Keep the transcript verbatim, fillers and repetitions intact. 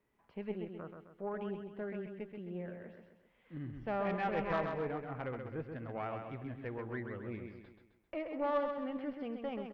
activity for forty, thirty, fifty years. Mm. So and now they probably don't know how to exist in the wild, even if they were re-released. It, well, it's an interesting thing.